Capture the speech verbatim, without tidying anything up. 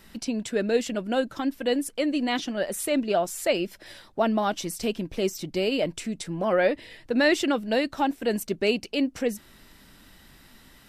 To a motion of no confidence in the National Assembly are safe. One march is taking place today and two tomorrow. The motion of no confidence debate in prison.